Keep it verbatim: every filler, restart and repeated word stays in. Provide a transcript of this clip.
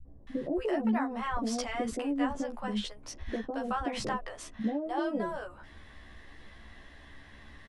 We open our mouths to ask a thousand questions, but Father stopped us. No, no.